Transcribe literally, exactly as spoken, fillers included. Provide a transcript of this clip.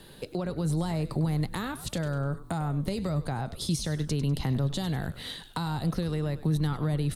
what it was like when after um, they broke up, he started dating Kendall Jenner, uh, and clearly like was not ready